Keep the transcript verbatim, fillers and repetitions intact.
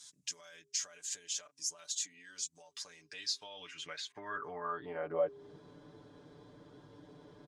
do I try to finish out these last two years while playing baseball, which was my sport, or, you know, do I